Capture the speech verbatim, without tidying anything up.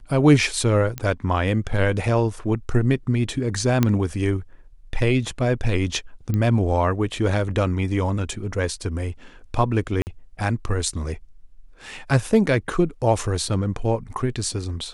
I wish, sir, that my impaired health would permit me to examine with you, page by page, the memoir which you have done me the honour to address to me, publicly and personally. I think I could offer some important criticisms.